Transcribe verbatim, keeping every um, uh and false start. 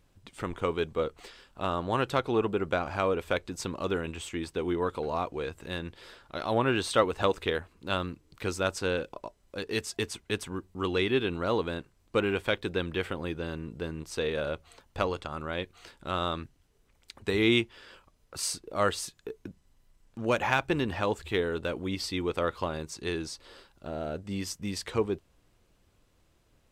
from COVID, but um, want to talk a little bit about how it affected some other industries that we work a lot with. And I, I wanted to start with healthcare because um, that's a it's it's it's related and relevant, but it affected them differently than than say a Peloton, right? Um, they are what happened in healthcare that we see with our clients is uh, these these COVID